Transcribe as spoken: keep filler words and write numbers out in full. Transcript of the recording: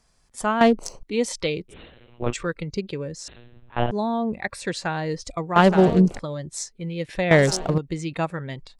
Besides, the estates, which were contiguous, had long exercised a rival influence in the affairs of a busy government.